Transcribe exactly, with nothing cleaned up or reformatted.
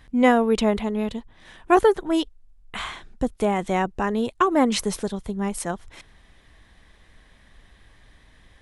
No, returned Henrietta. Rather that we... But there, there, Bunny, I'll manage this little thing myself.